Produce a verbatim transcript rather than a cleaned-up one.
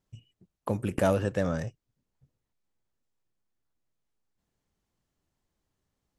Complicado ese tema, ¿eh?